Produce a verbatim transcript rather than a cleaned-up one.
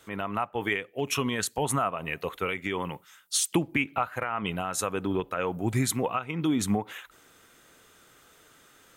mi nám napovie, o čom je spoznávanie tohto regiónu. Stupy a chrámy nás zavedú do tajov buddhizmu a hinduizmu,